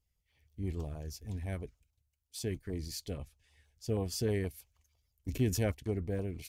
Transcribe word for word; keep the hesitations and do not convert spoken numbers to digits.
utilize and have it say crazy stuff. So say if the kids have to go to bed at